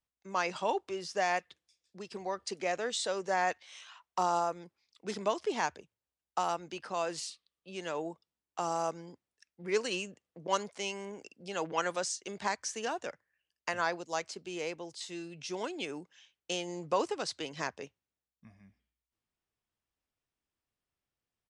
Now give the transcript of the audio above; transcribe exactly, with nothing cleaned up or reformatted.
my hope is that we can work together so that, um, we can both be happy, um, because, you know, um, really one thing, you know, one of us impacts the other, and I would like to be able to join you in both of us being happy. Mhm.